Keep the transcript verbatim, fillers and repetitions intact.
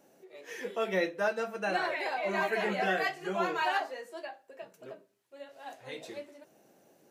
Okay, no, enough of that. No, okay, okay, no, no, no, no, no, just look up, look up, look up, look up. I hate you.